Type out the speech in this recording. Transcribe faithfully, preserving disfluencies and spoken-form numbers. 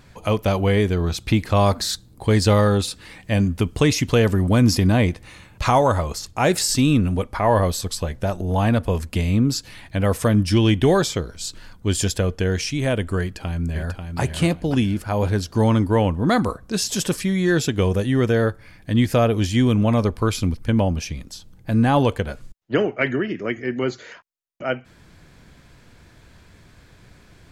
out that way. There was Peacocks, Quasars, and the place you play every Wednesday night, Powerhouse. I've seen what Powerhouse looks like, that lineup of games, and our friend Julie Dorsers was just out there. She had a great time there. Great time there. I can't believe how it has grown and grown. Remember, this is just a few years ago that you were there and you thought it was you and one other person with pinball machines. And now look at it. No, agreed. Like it was... I,